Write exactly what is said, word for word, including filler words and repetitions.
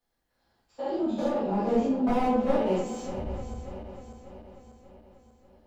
салют джой магазин баундберрис